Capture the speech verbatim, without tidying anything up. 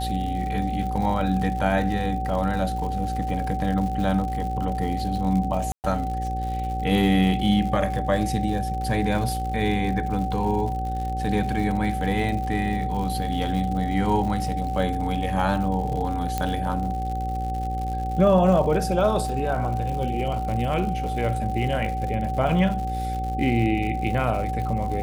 sí, ir como al detalle de cada una de las cosas que tiene que tener un plano, que por lo que he visto son bastantes. Eh, ¿Y para qué país irías? O sea, iríamos eh, de pronto, ¿sería otro idioma diferente o sería el mismo idioma y sería un país muy lejano o no es tan lejano? No, no, por ese lado sería manteniendo el idioma español. Yo soy de Argentina y estaría en España. Y, y nada, viste, es como que